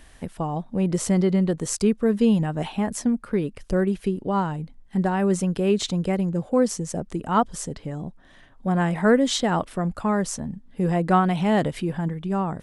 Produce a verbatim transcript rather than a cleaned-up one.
Nightfall, we descended into the steep ravine of a handsome creek thirty feet wide, and I was engaged in getting the horses up the opposite hill when I heard a shout from Carson, who had gone ahead a few hundred yards.